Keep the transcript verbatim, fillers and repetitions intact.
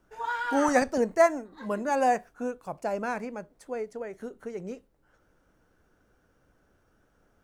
กูยังตื่นเต้นเหมือนกันเลยคือขอบใจมากที่มาช่วยช่วยคือคืออย่างนี้